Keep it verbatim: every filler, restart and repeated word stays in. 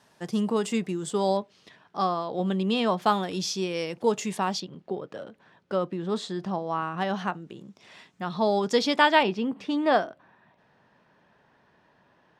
听过去，比如说呃，我们里面有放了一些过去发行过的歌，比如说石头啊，还有汉民，然后这些大家已经听了。